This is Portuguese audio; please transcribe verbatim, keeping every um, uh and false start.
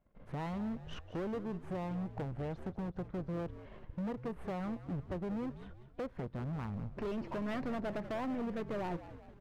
Desenho, escolha do desenho, conversa com o tatuador, marcação e pagamento é feito online. O cliente comenta na plataforma e ele vai ter lá